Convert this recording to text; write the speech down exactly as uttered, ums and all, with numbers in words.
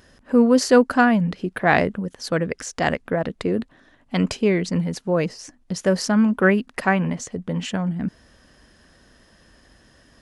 "Who was so kind?" he cried with a sort of ecstatic gratitude, and tears in his voice, as though some great kindness had been shown him.